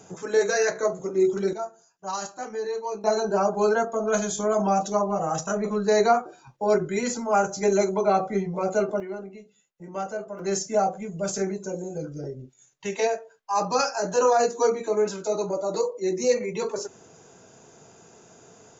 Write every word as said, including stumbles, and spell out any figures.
खुलेगा या कब नहीं खुलेगा। रास्ता मेरे को अंदाजा जहाँ बोल रहे हैं पंद्रह से सोलह मार्च को आपका रास्ता भी खुल जाएगा और बीस मार्च के लगभग आपकी हिमाचल परिवहन की हिमाचल प्रदेश की आपकी बसें भी चलने लग जाएगी। ठीक है, अब अदरवाइज कोई भी कमेंट्स बता दो बता दो। यदि ये वीडियो पसंद